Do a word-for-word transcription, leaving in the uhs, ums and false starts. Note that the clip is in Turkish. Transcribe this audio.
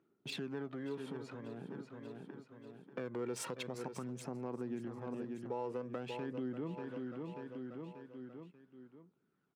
şeyleri duyuyorsunuz hani, hani böyle saçma sapan insanlar da geliyor. Hani bazen ben şey duydum, şey duydum, şey duydum, şey duydum, şey duydum.